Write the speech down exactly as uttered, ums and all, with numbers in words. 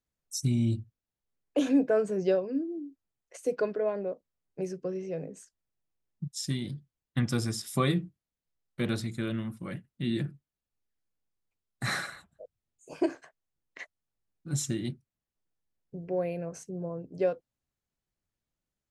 Sí, Entonces yo mm, estoy comprobando mis suposiciones. sí. Entonces fue, pero sí quedó en un fue. Y yo, sí. Bueno, Simón, yo